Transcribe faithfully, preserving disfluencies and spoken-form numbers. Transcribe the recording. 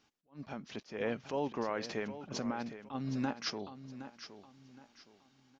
One pamphleteer vulgarized him as a man unnatural.